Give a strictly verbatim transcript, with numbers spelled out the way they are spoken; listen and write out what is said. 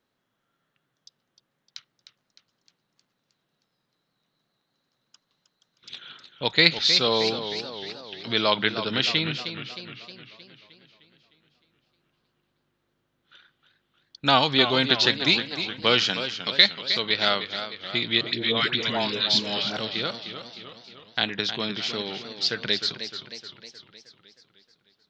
Okay, so we logged into the machine. Now we are going to check the version. Okay, so we have we, we, we are clicking on the small arrow here, and it is going to show Citrix.